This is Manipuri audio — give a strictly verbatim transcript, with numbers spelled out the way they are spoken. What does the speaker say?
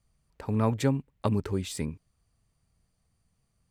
ꯊꯧꯅꯥꯎꯖꯝ ꯑꯃꯨꯊꯣꯏ ꯁꯤꯡꯍ